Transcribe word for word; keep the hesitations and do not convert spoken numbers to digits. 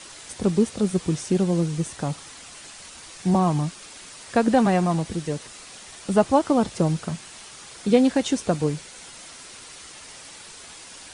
Быстро запульсировала в висках. «Мама! Когда моя мама придет?» Заплакал Артемка. «Я не хочу с тобой».